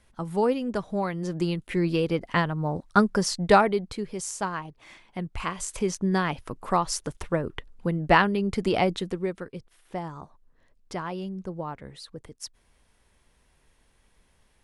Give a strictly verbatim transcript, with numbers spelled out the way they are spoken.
Avoiding the horns of the infuriated animal, Uncas darted to his side and passed his knife across the throat. When bounding to the edge of the river, it fell, dyeing the waters with its